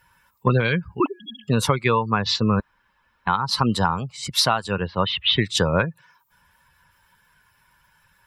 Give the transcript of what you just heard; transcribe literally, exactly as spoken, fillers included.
오늘 설교 말씀은 삼 장 십사 절에서 십칠 절